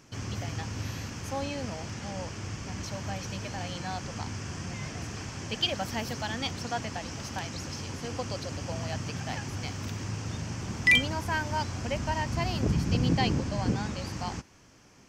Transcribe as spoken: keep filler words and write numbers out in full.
みたいな、そういうのをなんか紹介していけたらいいなとか思ってます。できれば最初からね育てたりもしたいですし、そういうことをちょっと今後やっていきたいですね。富野さんがこれからチャレンジしてみたいことは何ですか？